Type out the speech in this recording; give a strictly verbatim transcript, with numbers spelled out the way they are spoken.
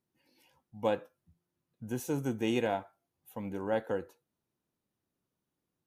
But this is the data from the record